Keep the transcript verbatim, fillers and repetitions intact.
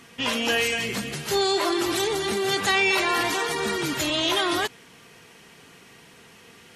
இல்லை